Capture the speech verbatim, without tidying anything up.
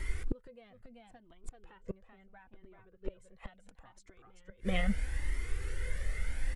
Look again, look again. Suddenly, suddenly passing his hand rapidly over the face and head of the prostrate man.